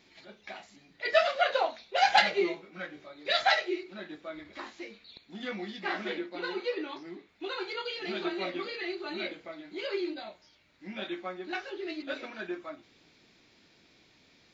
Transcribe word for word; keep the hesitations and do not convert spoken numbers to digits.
Kasi. Et donc toi, non ça dit. Mon défendre. Non ça dit. Mon défendre. Kasi. Ni mo yi da mon défendre. Mo yi non. Mo ga yi no yi na yi. Mo yi na yi so ni. Yi yi ndo. Mon défendre. La so ki me yi. Est-ce que mon défendre?